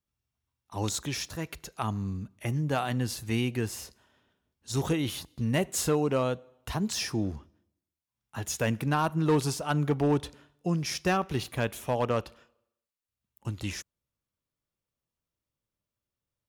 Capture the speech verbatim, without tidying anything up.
Ausgestreckt am Ende eines Weges suche ich Netze oder Tanzschuh, als dein gnadenloses Angebot Unsterblichkeit fordert und die